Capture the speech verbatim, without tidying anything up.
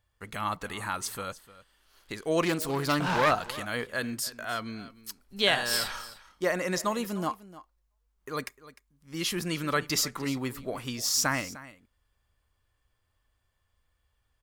regard that he has for his audience or his own work, you know, and um, yes, uh, yeah, and, and it's not even that, like, like the issue isn't even that I disagree with what he's saying.